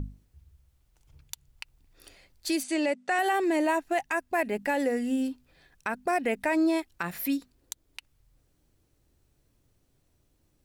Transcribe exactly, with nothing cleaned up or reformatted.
Tsi si le ta la me la ƒe akpa ɖeka le ʋi, akpa ɖeka nye afi.